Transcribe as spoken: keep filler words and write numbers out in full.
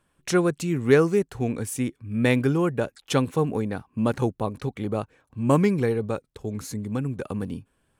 ꯇ꯭ꯔꯥꯚꯇꯤ railway ꯊꯣꯡ ꯑꯁꯤ ꯃꯦꯡꯒꯂꯣꯔꯗ ꯆꯪꯐꯝ ꯑꯣꯏꯅ ꯃꯊꯧ ꯄꯥꯡꯊꯣꯛꯂꯤꯕ ꯃꯃꯤꯡ ꯂꯩꯔꯕ ꯊꯣꯡꯁꯤꯡꯒꯤ ꯃꯅꯨꯡꯗ ꯑꯃꯅꯤ꯫